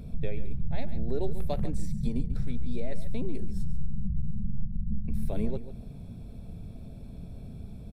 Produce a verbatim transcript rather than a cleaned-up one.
Baby, I have little fucking skinny, creepy ass fingers. And funny look.